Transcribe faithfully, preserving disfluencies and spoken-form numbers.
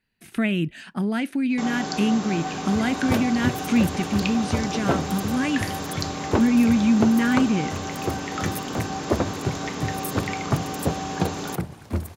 afraid, a life where you're not angry, a life where you're not freaked if you lose your job, a life where you're united.